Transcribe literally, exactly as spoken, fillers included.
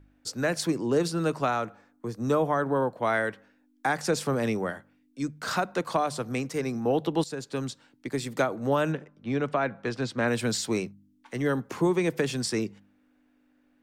NetSuite lives in the cloud with no hardware required, access from anywhere. You cut the cost of maintaining multiple systems because you've got one unified business management suite, and you're improving efficiency